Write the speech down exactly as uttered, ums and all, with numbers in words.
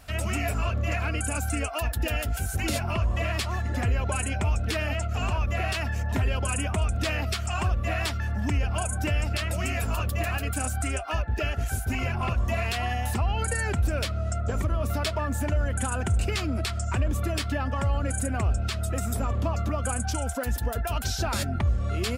We up there and it has stay up there, stay up there. Tell your body up there, up there. Tell your body up there, up there. We up there, we up there and it has stay up there, stay up there. Sound it. The first of the Banks lyrical king, and them still can't go around it, you know. This is a pop plug and true friends production.